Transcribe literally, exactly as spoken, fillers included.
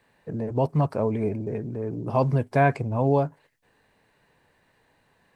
لبطنك او ل- ل- للهضم بتاعك ان هو